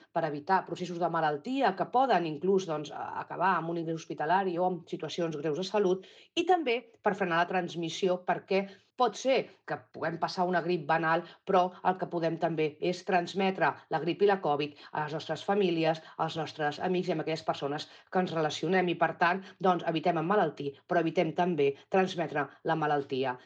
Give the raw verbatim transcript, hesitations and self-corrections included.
per evitar processos de malaltia que poden inclús doncs, acabar amb un ingrés hospitalari o amb situacions greus de salut, i també per frenar la transmissió, perquè pot ser que puguem passar una grip banal, però el que podem també és transmetre la grip i la Covid a les nostres famílies, als nostres amics i a aquelles persones que ens relacionem. I, per tant, doncs, evitem emmalaltir, però evitem també transmetre la malaltia.